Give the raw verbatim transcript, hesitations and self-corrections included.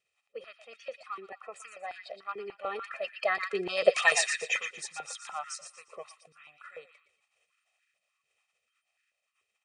We had plenty of time by crossing the range and running a blind creek down to be near the place where the troopers must pass as they crossed the main creek.